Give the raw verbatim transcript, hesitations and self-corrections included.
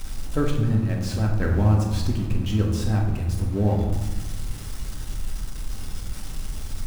First men had slapped their wads of sticky congealed sap against the wall.